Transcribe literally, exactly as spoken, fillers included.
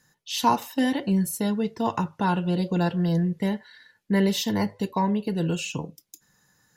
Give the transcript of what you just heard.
Schaffer in seguito apparve regolarmente nelle scenette comiche dello show.